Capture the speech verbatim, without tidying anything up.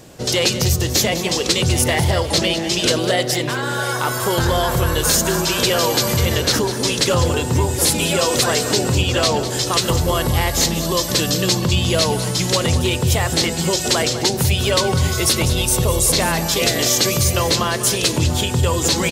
Jay just to check in with niggas that help make me a legend. I pull off from the studio, in the coupe we go, the group C Os like who he though. I'm the one actually look the new Neo. You wanna get Captain Hook like Rufio? It's the East Coast Sky King, the streets know my team, we keep those rings.